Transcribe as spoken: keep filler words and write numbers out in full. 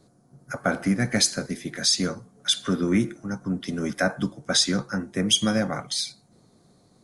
A partir d'aquesta edificació es produí una continuïtat d'ocupació en temps medievals.